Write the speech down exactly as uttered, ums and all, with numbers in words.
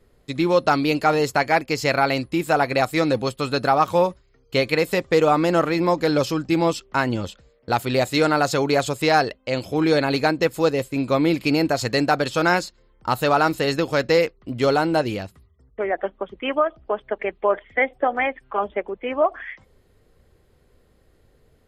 También cabe destacar que se ralentiza la creación de puestos de trabajo, que crece pero a menos ritmo que en los últimos años. La afiliación a la Seguridad Social en julio en Alicante fue de cinco mil quinientas setenta personas. Hace balance desde U G T Yolanda Díaz. Hay datos positivos, puesto que por sexto mes consecutivo